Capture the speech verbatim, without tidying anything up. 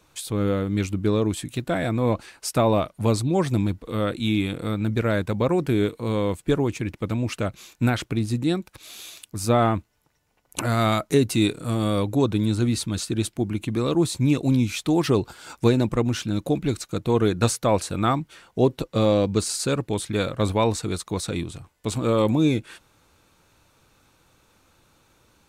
между Беларусью и Китаем, оно стало возможным и, и набирает обороты в первую очередь потому, что наш президент за эти э, годы независимости Республики Беларусь не уничтожил военно-промышленный комплекс, который достался нам от э, БССР после развала Советского Союза. Мы